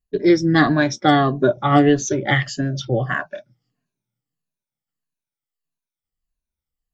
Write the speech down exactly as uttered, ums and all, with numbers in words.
It is not my style, but obviously accidents will happen.